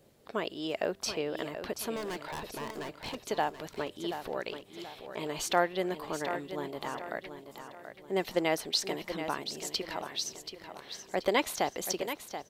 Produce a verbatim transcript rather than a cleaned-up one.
my E O two, and I put some on my craft mat, and I picked it up with my E forty, and I started in the corner and blended outward. And then for the nose, I'm just going to combine these two colors. All right, the next step is to get